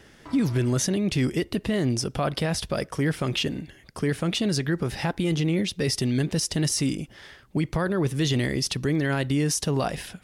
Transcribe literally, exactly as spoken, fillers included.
You've been listening to It Depends, a podcast by ClearFunction. ClearFunction is a group of happy engineers based in Memphis, Tennessee. We partner with visionaries to bring their ideas to life.